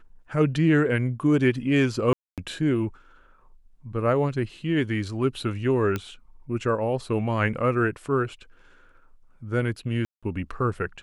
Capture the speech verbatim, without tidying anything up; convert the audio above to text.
How dear and good it is of you, too! But I want to hear these lips of yours, which are also mine, utter it first. Then its music will be perfect.